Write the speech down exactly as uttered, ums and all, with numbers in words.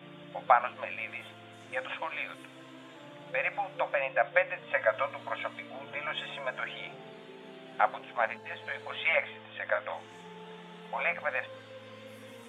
ο Πάνος Μελίδης, για το σχολείο του. Περίπου το πενήντα πέντε τοις εκατό του προσωπικού δήλωσε συμμετοχή. Από τους μαθητές το είκοσι έξι τοις εκατό. Πολλοί εκπαιδευτικοί